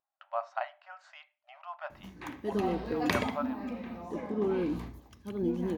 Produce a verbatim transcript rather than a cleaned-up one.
বা cycle seat neuropathy ব্যবহারের উপরই সাধারণ